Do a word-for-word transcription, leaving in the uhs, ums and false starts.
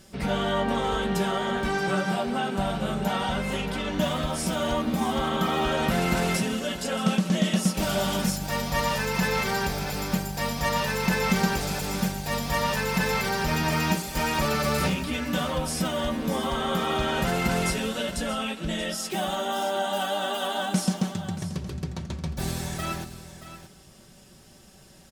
Come undone, la la la la la la. Think you know someone. Till the darkness comes. Think you know someone. Till the darkness comes.